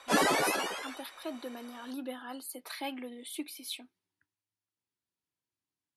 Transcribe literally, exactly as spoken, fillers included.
interprète de manière libérale cette règle de succession.